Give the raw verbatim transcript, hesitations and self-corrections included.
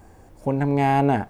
คนทำงานอ่ะ